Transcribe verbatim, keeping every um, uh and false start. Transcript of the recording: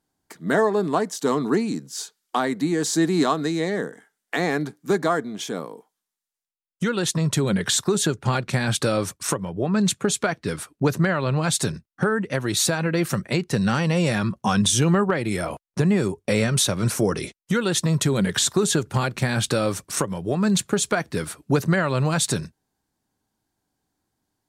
Marilyn Lightstone reads Idea City on the Air and The Garden Show. You're listening to an exclusive podcast of From a Woman's Perspective with Marilyn Weston, heard every Saturday from eight to nine a.m. on Zoomer Radio, the new A M seven forty. You're listening to an exclusive podcast of From a Woman's Perspective with Marilyn Weston.